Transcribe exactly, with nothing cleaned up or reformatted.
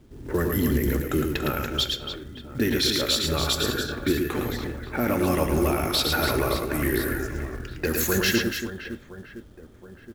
For an evening of good times. They discussed Nostr, Bitcoin, had a lot of laughs and had a lot of beer. Their friendship